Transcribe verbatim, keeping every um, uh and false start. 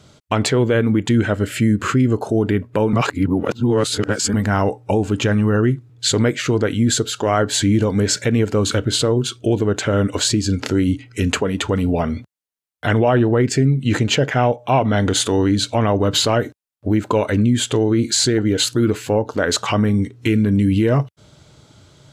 Until then, we do have a few pre-recorded bonus events coming out over January, so make sure that you subscribe so you don't miss any of those episodes or the return of Season three in twenty twenty-one. And while you're waiting, you can check out our manga stories on our website. We've got a new story, Sirius Through the Fog, that is coming in the new year.